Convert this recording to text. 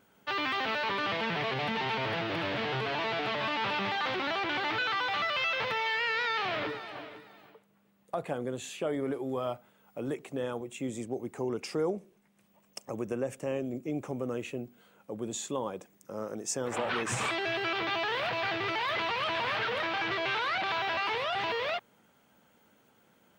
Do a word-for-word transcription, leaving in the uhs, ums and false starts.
Okay, I'm going to show you a little uh, a lick now which uses what we call a trill uh, with the left hand in combination uh, with a slide, uh, and it sounds like this.